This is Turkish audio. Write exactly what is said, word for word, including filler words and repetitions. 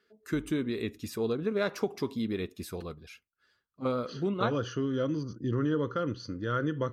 kötü bir etkisi olabilir veya çok çok iyi bir etkisi olabilir. Bunlar... Valla şu yalnız ironiye bakar mısın? Yani bak